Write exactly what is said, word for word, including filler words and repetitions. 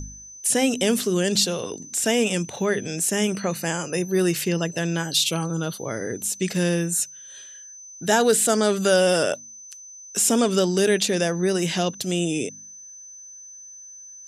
saying influential, saying important, saying profound, they really feel like they're not strong enough words, because that was some of the some of the literature that really helped me